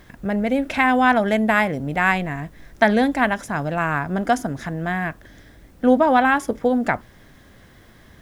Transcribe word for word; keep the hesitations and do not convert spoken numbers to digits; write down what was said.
มันไม่ได้แค่ว่าเราเล่นได้หรือไม่ได้นะแต่เรื่องการรักษาเวลามันก็สำคัญมากรู้ป่ะว่าล่าสุดผู้กำกับ